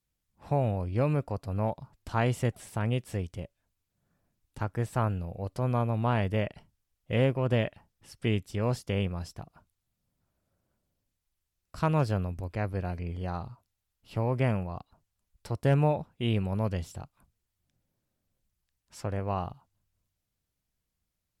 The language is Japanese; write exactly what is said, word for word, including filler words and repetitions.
本を読むことの大切さについて、たくさんの大人の前で英語でスピーチをしていました。彼女のボキャブラリーや表現はとてもいいものでした。それは